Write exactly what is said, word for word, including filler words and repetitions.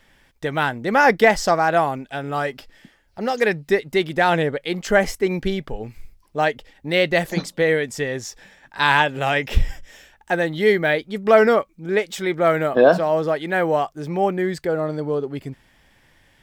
demand. The amount of guests I've had on, and like, I'm not going to d- dig you down here, but interesting people, like near-death experiences, and like, and then you, mate, you've blown up, literally blown up. Yeah. So I was like, you know what? There's more news going on in the world that we can.